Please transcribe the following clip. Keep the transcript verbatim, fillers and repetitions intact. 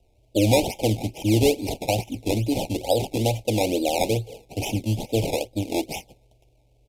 Emacs konzipiere ist fast identisch mit ausgemachter Marmelade verschiedenster Sorten Obst.